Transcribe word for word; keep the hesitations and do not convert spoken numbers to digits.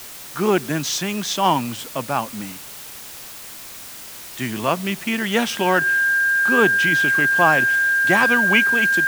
Good, then sing songs about me. Do you love me, Peter? Yes, Lord. Good, Jesus replied. Gather weekly to